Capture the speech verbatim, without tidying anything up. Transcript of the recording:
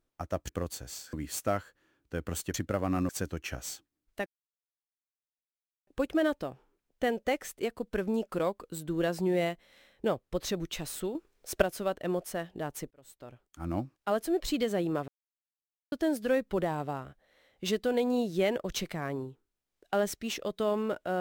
A ta proces, vztah, to je prostě připrava na noc, to čas. Tak pojďme na to. Ten text jako první krok zdůrazňuje, no, potřebu času, zpracovat emoce, dát si prostor. Ano. Ale co mi přijde zajímavé, to ten zdroj podává, že to není jen o čekání, ale spíš o tom uh,